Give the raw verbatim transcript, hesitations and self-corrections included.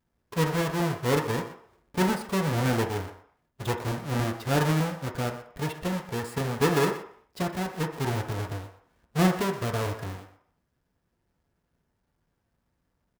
ᱯᱷᱮᱵᱨᱩᱣᱟᱨᱤ ᱦᱚᱲ ᱫᱚ ᱯᱩᱞᱤᱥ ᱠᱚ ᱢᱚᱱᱮ ᱞᱮᱫᱮ ᱡᱚᱠᱷᱚᱱ ᱩᱱᱤ ᱪᱷᱟᱲᱦᱩᱱᱟ ᱟᱠᱟᱫ ᱠᱷᱨᱤᱥᱴᱟᱱ ᱠᱚ ᱥᱮᱱ ᱵᱮᱞᱮ ᱪᱟᱯᱟᱫ ᱮ ᱠᱩᱨᱩᱢᱩᱴᱩ ᱞᱮᱫᱟ ᱢᱮᱱᱛᱮ ᱵᱟᱰᱟᱭ ᱟᱠᱟᱱᱟ।